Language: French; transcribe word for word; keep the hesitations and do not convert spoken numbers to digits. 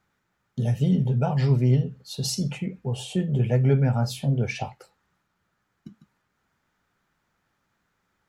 La ville de Barjouville se situe au sud de l'agglomération de Chartres.